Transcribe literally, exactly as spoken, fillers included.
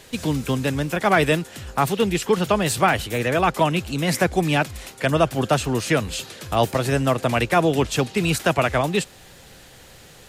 i contundent, mentre que Biden ha fot un discurs de to més baix, gairebé lacònic i més de comiat que no d'aportar solucions. El president nord-americà ha volgut ser optimista per acabar un discurs